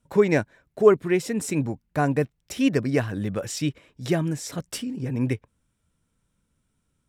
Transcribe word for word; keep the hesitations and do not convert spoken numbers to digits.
ꯃꯈꯣꯏꯅ ꯀꯣꯔꯄꯣꯔꯦꯁꯟꯁꯤꯡꯕꯨ ꯀꯥꯡꯒꯠ ꯊꯤꯗꯕ ꯌꯥꯍꯜꯂꯤꯕ ꯑꯁꯤ ꯌꯥꯝꯅ ꯁꯥꯊꯤꯅ ꯌꯥꯅꯤꯡꯗꯦ꯫